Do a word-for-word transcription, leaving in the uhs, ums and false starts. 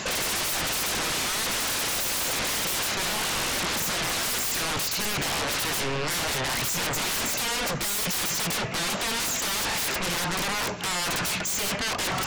Sample of